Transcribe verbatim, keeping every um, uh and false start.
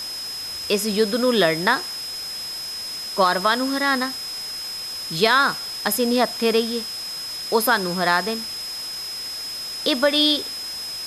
इस युद्ध नूं लड़ना, कौरवां नूं हराना, या असीं निहत्थे रहीए, वो सानूं हरा देण। ये बड़ी